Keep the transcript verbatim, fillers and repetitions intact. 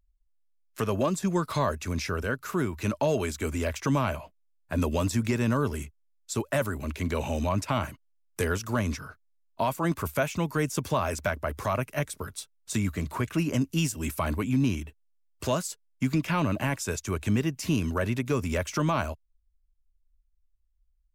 For the ones who work hard to ensure their crew can always go the extra mile, and the ones who get in early so everyone can go home on time, there's Grainger, offering professional-grade supplies backed by product experts so you can quickly and easily find what you need. Plus, you can count on access to a committed team ready to go the extra mile